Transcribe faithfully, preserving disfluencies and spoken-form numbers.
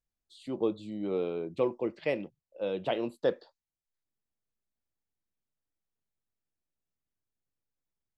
sur du euh, John Coltrane, euh, Giant Step.